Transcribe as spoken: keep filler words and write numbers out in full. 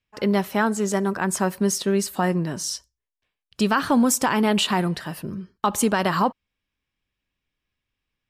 in der Fernsehsendung Unsolved Mysteries Folgendes: Die Wache musste eine Entscheidung treffen, ob sie bei der Haupt